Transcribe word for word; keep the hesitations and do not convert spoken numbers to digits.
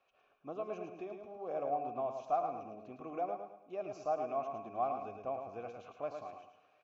Mas ao mesmo tempo era onde nós estávamos no último programa e é necessário nós continuarmos então a fazer estas reflexões.